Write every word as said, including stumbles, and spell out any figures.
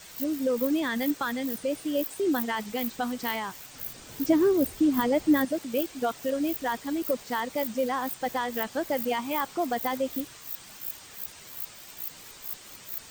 लोगों ने आनन फानन उसे सीएचसी महाराजगंज पहुंचाया, जहां उसकी हालत नाजुक देख डॉक्टरों ने प्राथमिक उपचार कर जिला अस्पताल रेफर कर दिया है। आपको बता दें कि